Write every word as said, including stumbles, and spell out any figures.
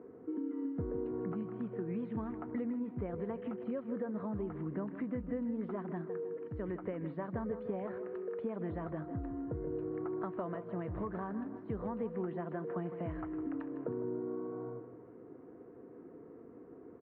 Du six au huit juin, le ministère de la Culture vous donne rendez-vous dans plus de deux mille jardins sur le thème Jardin de pierre, pierre de jardin. Informations et programmes sur rendez-vous au jardin point F R.